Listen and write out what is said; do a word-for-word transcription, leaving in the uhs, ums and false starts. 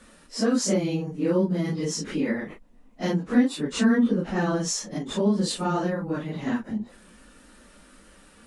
So saying, the old man disappeared, and the prince returned to the palace and told his father what had happened.